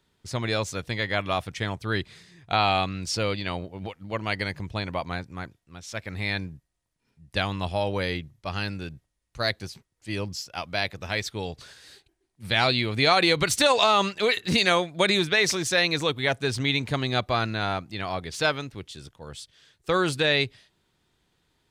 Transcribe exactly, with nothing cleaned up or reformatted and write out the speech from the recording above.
somebody else, I think I got it off of Channel three. Um, so, you know, what what am I going to complain about? My, my, my second hand down the hallway behind the practice fields out back at the high school value of the audio. But still, um, you know, what he was basically saying is, look, we got this meeting coming up on, uh, you know, August seventh, which is, of course, Thursday.